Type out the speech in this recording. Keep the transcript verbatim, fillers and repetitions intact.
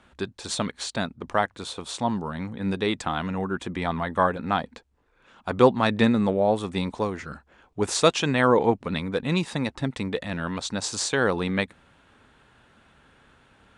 to some extent the practice of slumbering in the daytime in order to be on my guard at night. I built my den in the walls of the enclosure, with such a narrow opening that anything attempting to enter must necessarily make